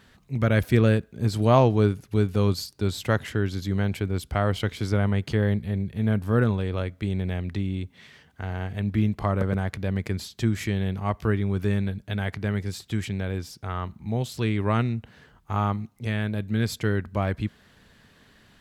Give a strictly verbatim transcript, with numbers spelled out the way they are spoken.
But I feel it as well with, with those those structures, as you mentioned, those power structures that I might carry in, in, inadvertently, like being an M D uh, and being part of an academic institution and operating within an, an academic institution that is um, mostly run um, and administered by people